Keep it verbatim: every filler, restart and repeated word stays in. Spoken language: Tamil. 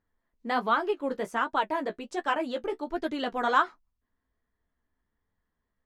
நான் வாங்கி கொடுத்த சாப்பாட்ட அந்த பிச்சைக்காரன் எப்படி குப்பை தொட்டியில போடலாம்?